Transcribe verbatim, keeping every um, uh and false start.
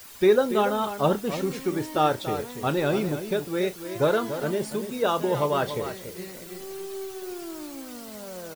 તેલંગાણા અર્ધશુષ્ક વિસ્તાર છે અને અહીં મુખ્યત્વે ગરમ અને સૂકી આબોહવા છે.